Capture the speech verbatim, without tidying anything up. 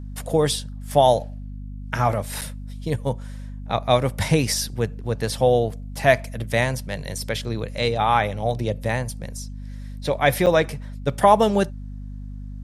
of course, fall out of, you know, out of pace with, with this whole tech advancement, especially with A I and all the advancements. So I feel like the problem with